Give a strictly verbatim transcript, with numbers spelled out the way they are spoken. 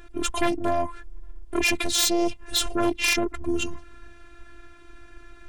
It was quite dark, but she could see his white shirt bosom.